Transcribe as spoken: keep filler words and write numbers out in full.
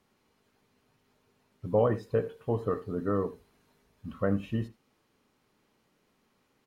The boy stepped closer to the girl, and when she